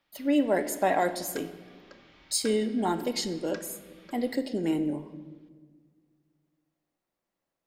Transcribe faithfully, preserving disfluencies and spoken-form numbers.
three works by Artusi, two nonfiction books, and a cooking manual.